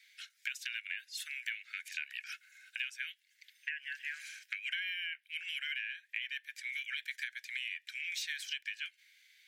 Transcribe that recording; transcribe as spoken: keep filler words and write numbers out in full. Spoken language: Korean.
베스트십일의 손병하 기자입니다. 안녕하세요. 네, 안녕하세요. 월요일, 오는 월요일에 에이대표팀과 올림픽 대표팀이 동시에 소집되죠?